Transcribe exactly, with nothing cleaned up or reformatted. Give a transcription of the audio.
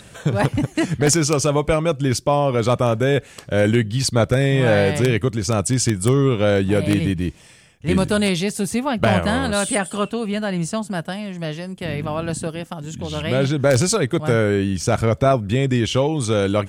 Ouais. Mais c'est ça, ça va permettre les sports. J'entendais euh, le Guy ce matin ouais. euh, dire, écoute, les sentiers, c'est dur. Il euh, y a ouais. des... des, des Les motoneigistes aussi vont être ben, contents. Là. Pierre Croteau vient dans l'émission ce matin. J'imagine qu'il va avoir le sourire fendu jusqu'aux oreilles. Ben, c'est ça. Écoute, ouais. euh, ça retarde bien des choses. Euh,